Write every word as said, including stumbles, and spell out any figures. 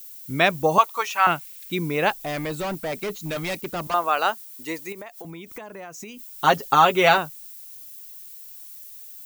ਮੈਂ ਬਹੁਤ ਖੁਸ਼ ਹਾਂ ਕਿ ਮੇਰਾ ਐਮਾਜ਼ੋਨ ਪੈਕੇਜ ਨਵੀਆਂ ਕਿਤਾਬਾਂ ਵਾਲਾ, ਜਿਸ ਦੀ ਮੈਂ ਉਮੀਦ ਕਰ ਰਿਹਾ ਸੀ, ਅੱਜ ਆ ਗਿਆ।